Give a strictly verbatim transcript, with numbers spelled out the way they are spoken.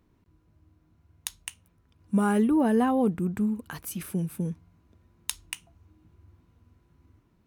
Màlúù aláwọ̀ dúdú àti funfun.